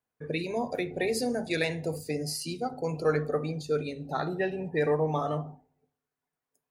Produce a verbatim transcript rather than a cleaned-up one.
I riprese una violenta offensiva contro le province orientali dell'Impero romano.